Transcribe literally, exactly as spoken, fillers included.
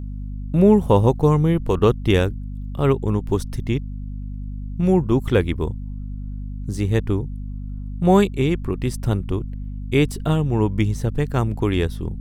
মোৰ সহকৰ্মীৰ পদত্যাগ আৰু অনুপস্থিতিত মোৰ দুখ লাগিব যিহেতু মই এই প্ৰতিষ্ঠানটোত এইচ আৰ মুৰব্বী হিচাপে কাম কৰি আছো।